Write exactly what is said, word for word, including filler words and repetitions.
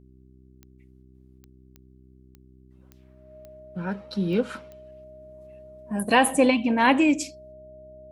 Так, Киев. Здравствуйте, Олег Геннадьевич.